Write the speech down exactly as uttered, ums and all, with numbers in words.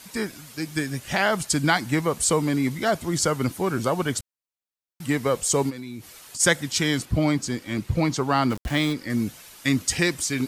the, the, the, the Cavs to not give up so many. If you got three seven footers, I would expect to give up so many second chance points and, and points around the paint and and tips and,